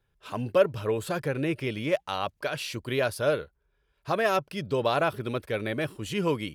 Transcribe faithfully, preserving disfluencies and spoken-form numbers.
ہم پر بھروسہ کرنے کے لیے آپ کا شکریہ، سر۔ ہمیں آپ کی دوبارہ خدمت کرنے میں خوشی ہوگی۔